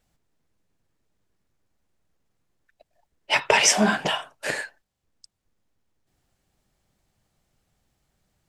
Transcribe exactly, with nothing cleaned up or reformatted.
やっぱりそうなんだ。